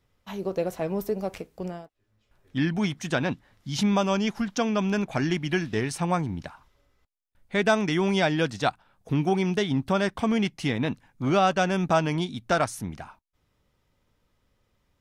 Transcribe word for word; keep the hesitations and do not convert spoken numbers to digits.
아, 이거 내가 잘못 생각했구나. 일부 입주자는 이십만 원이 훌쩍 넘는 관리비를 낼 상황입니다. 해당 내용이 알려지자 공공임대 인터넷 커뮤니티에는 의아하다는 반응이 잇따랐습니다.